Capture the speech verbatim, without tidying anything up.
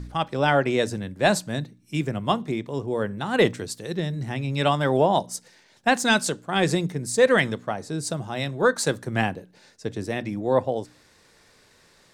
popularity as an investment, even among people who are not interested in hanging it on their walls. That's not surprising considering the prices some high-end works have commanded, such as Andy Warhol's